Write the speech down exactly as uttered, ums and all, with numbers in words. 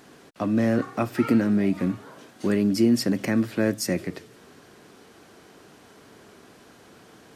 A male African American wearing jeans and a camouflage jacket.